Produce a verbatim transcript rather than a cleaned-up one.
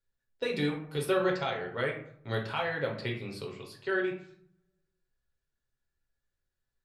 They do, because they're retired, right? I'm retired, I'm taking Social Security.